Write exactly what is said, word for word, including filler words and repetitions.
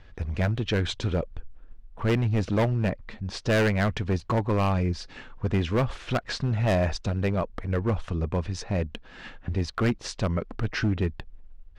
Then Gander Joe stood up, craning his long neck and staring out of his goggle eyes, with his rough flaxen hair standing up in a ruffle above his head, and his great stomach protruded.